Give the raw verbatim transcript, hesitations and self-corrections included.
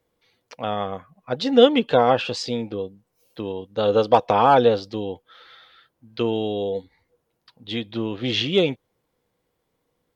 A a dinâmica, acho, assim, do do da das batalhas, do do de do vigia em